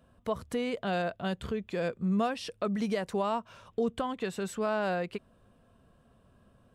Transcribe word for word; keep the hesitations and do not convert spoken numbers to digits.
porter euh, un truc euh, moche, obligatoire, autant que ce soit... Euh,